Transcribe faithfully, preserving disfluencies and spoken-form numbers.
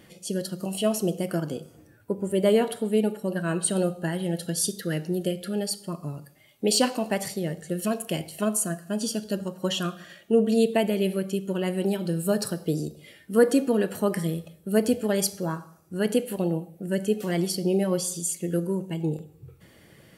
si votre confiance m'est accordée. Vous pouvez d'ailleurs trouver nos programmes sur nos pages et notre site web nidetourners point org. Mes chers compatriotes, le vingt-quatre, vingt-cinq, vingt-six octobre prochain, n'oubliez pas d'aller voter pour l'avenir de votre pays. Votez pour le progrès, votez pour l'espoir, votez pour nous, votez pour la liste numéro six, le logo au palmier.